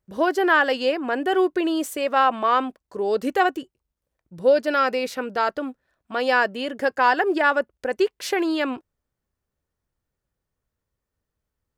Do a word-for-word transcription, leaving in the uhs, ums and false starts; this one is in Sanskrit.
भोजनालये मन्दरूपिणीसेवा मां क्रोधितवती। भोजनादेशं दातुं मया दीर्घकालं यावत् प्रतीक्षणीयम्।